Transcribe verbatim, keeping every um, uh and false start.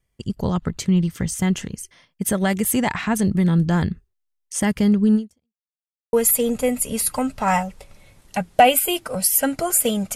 equal opportunity for centuries. It's a legacy that hasn't been undone. Second, we need to... A sentence is compiled. A basic or simple sentence